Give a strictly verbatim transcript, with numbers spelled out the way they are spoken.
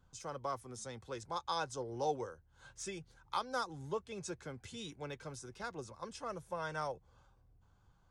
trying to buy from the same place, my odds are lower. See, I'm not looking to compete when it comes to the capitalism. I'm trying to find out